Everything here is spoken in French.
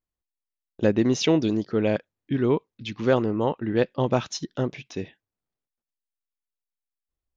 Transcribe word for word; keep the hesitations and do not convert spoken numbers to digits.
La démission de Nicolas Hulot du gouvernement lui est en partie imputée.